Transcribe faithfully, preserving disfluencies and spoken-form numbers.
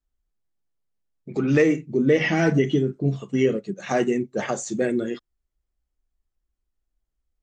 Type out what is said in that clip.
قول لي قول لي حاجة كده تكون خطيرة كده، حاجة أنت حاسس بها إنها